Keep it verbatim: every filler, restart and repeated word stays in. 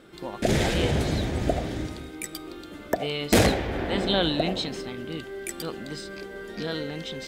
Fuck this. This. There's a little Liechtenstein, dude. Look, this little Liechtenstein.